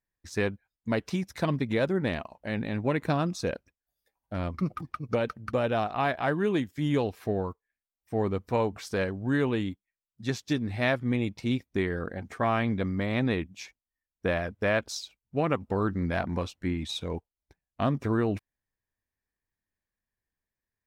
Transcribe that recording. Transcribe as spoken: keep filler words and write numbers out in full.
He said, my teeth come together now. And, and what a concept. Um, but, but, uh, I, I really feel for, for the folks that really just didn't have many teeth there and trying to manage that. That's what a burden that must be. So I'm thrilled.